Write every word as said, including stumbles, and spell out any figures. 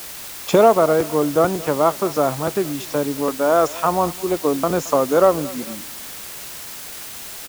چرا برای گلدانی که وقت و زحمت بیشتری برده است همان پول گلدان ساده را می‌گیری؟